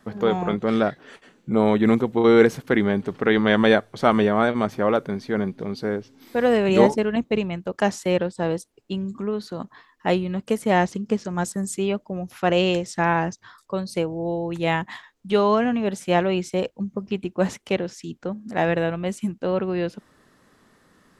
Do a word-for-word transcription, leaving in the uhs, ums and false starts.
puesto de No. pronto en la... No, yo nunca pude ver ese experimento, pero yo me llama, ya- o sea, me llama demasiado la atención, entonces Pero debería yo, ser un experimento casero, ¿sabes? Incluso hay unos que se hacen que son más sencillos como fresas, con cebolla. Yo en la universidad lo hice un poquitico asquerosito, la verdad no me siento orgulloso